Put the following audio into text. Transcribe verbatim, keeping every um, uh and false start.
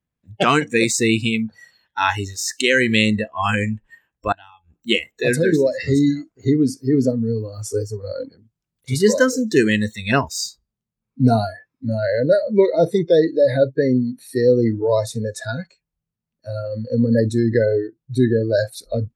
Don't V C him. Uh, he's a scary man to own. But um, yeah, I'll tell you what, he he was he was unreal last season when I owned him. He just doesn't do anything else. No, no. And that, look, I think they, they have been fairly right in attack. Um, and when they do go do go left, I